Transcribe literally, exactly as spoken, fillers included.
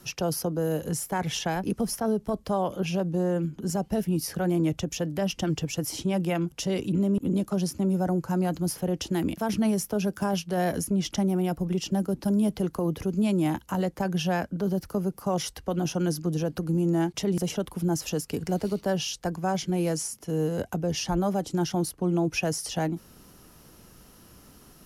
jeszcze osoby starsze i powstały po to, żeby zapewnić schronienie czy przed deszczem, czy przed śniegiem, czy innymi niekorzystnymi warunkami atmosferycznymi. Ważne jest to, że każde zniszczenie mienia publicznego to nie tylko utrudnienie, ale także dodatkowy koszt ponoszony z budżetu gminy, czyli ze środków nas wszystkich. Dlatego też tak ważne jest, aby szanować naszą wspólną przestrzeń.